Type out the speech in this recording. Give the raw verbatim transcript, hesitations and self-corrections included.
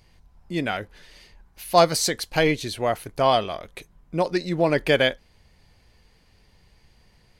you know, five or six pages worth of dialogue. Not that you want to get it